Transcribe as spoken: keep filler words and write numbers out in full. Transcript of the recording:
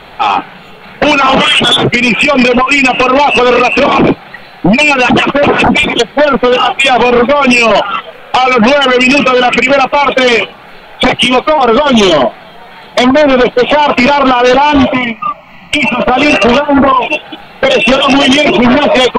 Una buena definición de Molina por bajo del Razón. Nada que hacer aquí el esfuerzo de Matías Borgoño. A los nueve minutos de la primera parte se equivocó Borgoño. En vez de despejar, tirarla adelante, quiso salir jugando, presionó muy bien Gimnasia de